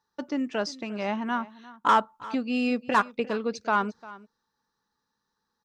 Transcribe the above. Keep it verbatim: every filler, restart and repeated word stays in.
बहुत इंटरेस्टिंग है, है ना? आप क्योंकि प्रैक्टिकल कुछ काम